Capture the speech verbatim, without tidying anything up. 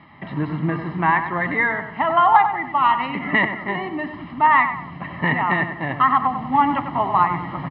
This is Missus Max right here. Hello, everybody. This is me, Missus Max. Yeah, I have a wonderful life.